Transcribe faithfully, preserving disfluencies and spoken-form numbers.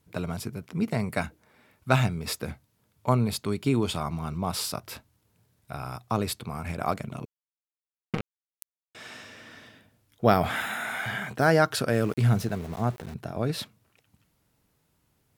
ihmettelemään sitä, että mitenkä vähemmistö onnistui kiusaamaan massat ää, alistumaan heidän agendalla. Wow. Tämä jakso ei ollut ihan sitä, mitä mä ajattelin, että tämä olisi.